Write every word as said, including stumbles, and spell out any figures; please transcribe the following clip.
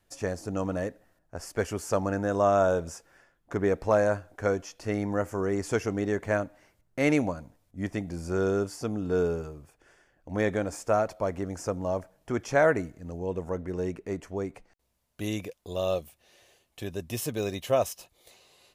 Chance to nominate a special someone in their lives. Could be a player, coach, team, referee, social media account, anyone you think deserves some love. And we are going to start by giving some love to a charity in the world of rugby league each week. Big love to the Disability Trust.